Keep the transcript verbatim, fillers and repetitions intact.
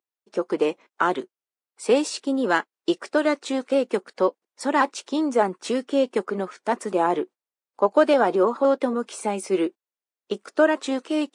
局である。正式には、イクトラ中継局とソラチ金山中継局のふたつである。ここでは両方とも記載する。イクトラ中継